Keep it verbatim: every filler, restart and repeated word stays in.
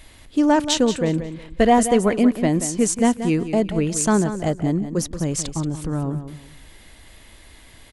He left children, but as they were infants, his nephew, Edwy, son of Edmund, was placed on the throne.